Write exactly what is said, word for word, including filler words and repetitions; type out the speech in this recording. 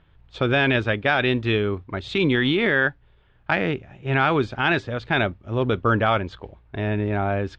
So then as I got into my senior year, I, you know, I was honestly, I was kind of a little bit burned out in school. And, you know, I was